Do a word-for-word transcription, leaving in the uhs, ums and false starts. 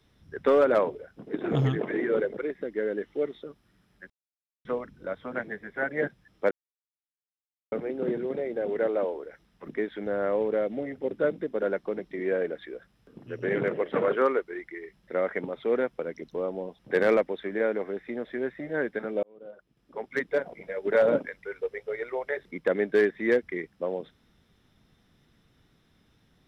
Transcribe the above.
de toda la obra. Eso es lo que le he pedido a la empresa, que haga el esfuerzo, las horas necesarias para el domingo y el lunes inaugurar la obra, porque es una obra muy importante para la conectividad de la ciudad. Le pedí un esfuerzo mayor, le pedí que trabajen más horas para que podamos tener la posibilidad de los vecinos y vecinas de tener la obra completa, inaugurada entre el domingo y el lunes, y también te decía que vamos